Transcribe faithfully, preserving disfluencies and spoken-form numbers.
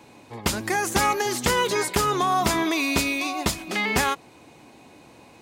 Cause I'm strangers come over me.